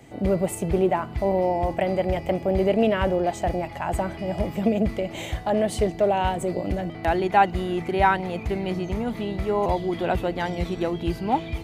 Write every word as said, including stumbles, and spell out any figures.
due possibilità, o prendermi a tempo indeterminato o lasciarmi a casa, e ovviamente hanno scelto la seconda. All'età di tre anni e tre mesi di mio figlio ho avuto la sua diagnosi di autismo.